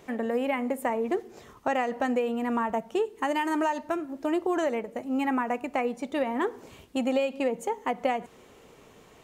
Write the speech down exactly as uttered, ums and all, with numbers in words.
ഉണ്ടല്ലോ ഈ രണ്ട് സൈഡും ഒരല്പം ദേ ഇങ്ങനെ മടക്കി, അതിനാണ് നമ്മൾ അല്പം തുണി കൂടുതലെടുത്ത് ഇങ്ങനെ മടക്കി തയ്ച്ചിട്ട് വേണം ഇതിലേക്ക് വെച്ച് അറ്റാച്ച്.